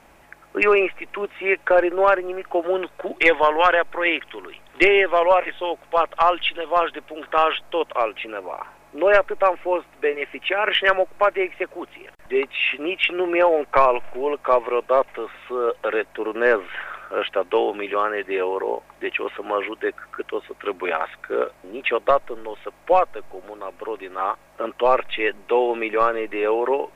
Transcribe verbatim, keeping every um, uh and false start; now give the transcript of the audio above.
E o instituție care nu are nimic comun cu evaluarea proiectului. De evaluare s-a ocupat altcineva și de punctaj tot altcineva. Noi atât am fost beneficiari și ne-am ocupat de execuție. Deci nici nu mi-au în calcul ca vreodată să returnez ăștia două milioane de euro, deci o să mă judec cât o să trebuiască. Niciodată nu o să poată Comuna Brodina întoarce două milioane de euro